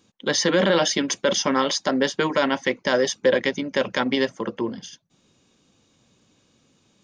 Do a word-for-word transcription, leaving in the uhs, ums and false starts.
Les seves relacions personals també es veuran afectades per aquest intercanvi de fortunes.